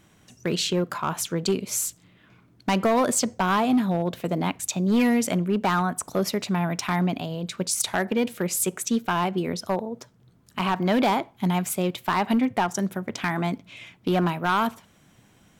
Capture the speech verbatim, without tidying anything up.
ratio costs reduce. My goal is to buy and hold for the next ten years and rebalance closer to my retirement age, which is targeted for sixty-five years old. I have no debt, and I've saved five hundred thousand dollars for retirement via my Roth,